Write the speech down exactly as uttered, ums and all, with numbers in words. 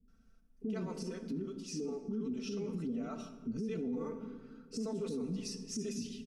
quarante-sept lotissement Clos de Chambriard, zéro un, cent soixante-dix Cessy.